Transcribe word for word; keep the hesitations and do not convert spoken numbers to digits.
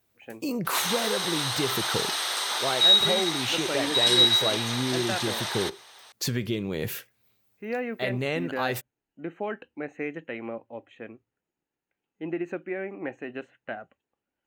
incredibly difficult. Like, and holy shit, that game is like really difficult to begin with. Here you can and then see the I... default message timer option in the disappearing messages tab.